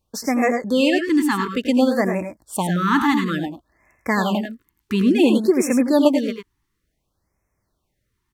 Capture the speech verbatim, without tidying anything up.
പ്രശ്നങ്ങൾ ദൈവത്തിന് സമർപ്പിക്കുന്നത് തന്നെ സമാധാനമാണ്. കാരണം പിന്നെ എനിക്ക് വിഷമിക്കേണ്ടതില്ല.